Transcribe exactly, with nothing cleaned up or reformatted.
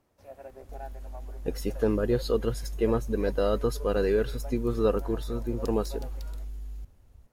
Existen varios otros esquemas de metadatos para diversos tipos de recursos de información.